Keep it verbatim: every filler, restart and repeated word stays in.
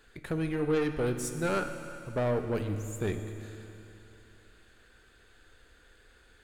coming your way, but it's not about what you think.